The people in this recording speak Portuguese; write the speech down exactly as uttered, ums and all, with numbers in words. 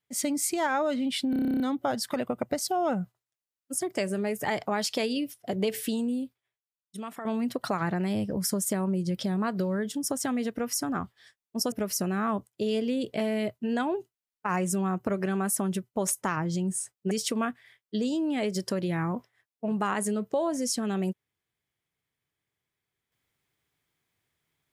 essencial, a gente não pode escolher qualquer pessoa. Com certeza, mas eu acho que aí define de uma forma muito clara, né? O social media que é amador de um social media profissional. Um social profissional, ele é, não faz uma programação de postagens. Existe uma linha editorial com base no posicionamento